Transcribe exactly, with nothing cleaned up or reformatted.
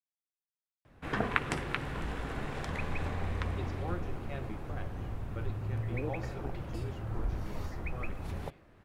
Its origin can be French, but it can be also Jewish, Portuguese, Sephardic.